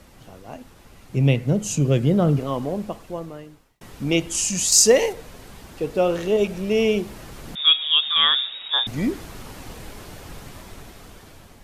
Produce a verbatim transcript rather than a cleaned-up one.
travail. Et maintenant, tu reviens dans le grand monde par toi-même. Mais tu sais que tu as réglé